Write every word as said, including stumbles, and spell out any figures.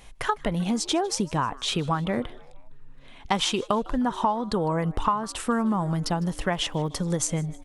company has Josie got, she wondered, as she opened the hall door and paused for a moment on the threshold to listen.